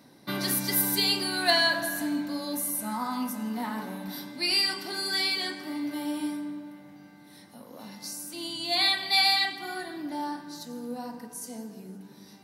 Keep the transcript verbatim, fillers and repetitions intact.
Just a singer of simple songs, I'm not a real political man. I watch C N N, but I'm not sure I could tell you